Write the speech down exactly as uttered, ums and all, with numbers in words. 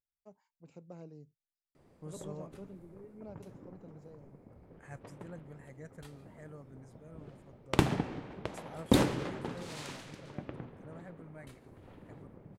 وبتحبها ليه؟ بغض بص النظر عن هو القنوات الغذائيه، مين هيفيدك في القنوات الغذائيه يعني؟ هبتدي لك بالحاجات الحلوة بالنسبة لي والمفضلة. بس معرفش انت ايه، زي ما انت ما بتقول انا بحب المانجا، بحب